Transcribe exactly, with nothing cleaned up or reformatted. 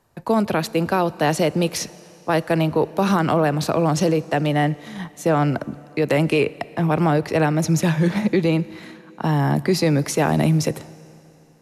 kontrastin kautta ja se, että miksi vaikka niin kuin pahan olemassaolon selittäminen, se on jotenkin varmaan yksi elämän semmoisia ydin ää, kysymyksiä aina ihmiset